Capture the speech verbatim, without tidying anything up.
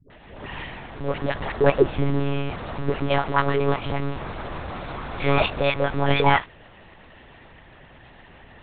Muñoz Weixini, Muñoz Wangli Weixini, Este Muela.